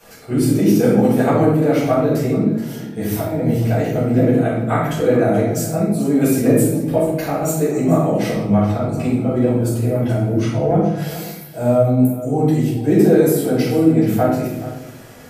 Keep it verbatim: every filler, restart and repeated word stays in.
Grüße dich, Tim, und wir haben heute wieder spannende Themen. Wir fangen nämlich gleich mal wieder mit einem aktuellen Ereignis an, so wie wir es die letzten Podcasts immer auch schon gemacht haben. Es ging immer wieder um das Thema Hubschrauber. Und ich bitte es zu entschuldigen, falls ich